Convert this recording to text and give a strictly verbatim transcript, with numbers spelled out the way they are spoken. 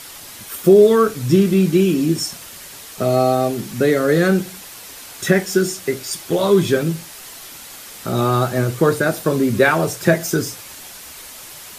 four D V Ds. Um, they are in Texas Explosion. Uh, and of course, that's from the Dallas, Texas